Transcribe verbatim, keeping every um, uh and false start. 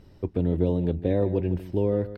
Open, revealing a bare wooden floor